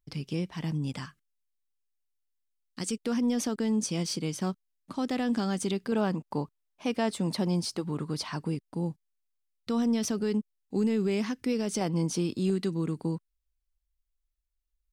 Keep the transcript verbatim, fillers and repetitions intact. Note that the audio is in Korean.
되길 바랍니다. 아직도 한 녀석은 지하실에서 커다란 강아지를 끌어안고 해가 중천인지도 모르고 자고 있고, 또 한 녀석은 오늘 왜 학교에 가지 않는지 이유도 모르고